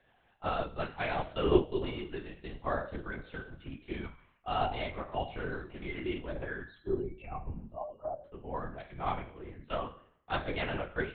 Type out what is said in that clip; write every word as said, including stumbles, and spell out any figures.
Uh, but I also believe that it's in part to bring certainty to uh, the agriculture community when there's really challenges all across the board economically. And so, uh, again, I'm a Christian.